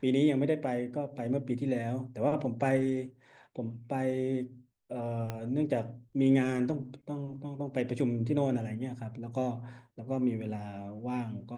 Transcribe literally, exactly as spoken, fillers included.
ปีนี้ยังไม่ได้ไปก็ไปเมื่อปีที่แล้ว แต่ว่าผมไปผมไปเอ่อเนื่องจากมีงานต้องต้องต้องต้องไปประชุมที่โน่นอะไรเงี้ยครับแล้วก็แล้วก็มีเวลาว่างก็